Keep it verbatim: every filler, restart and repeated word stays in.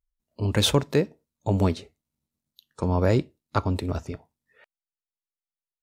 un resorte o muelle, como veis a continuación.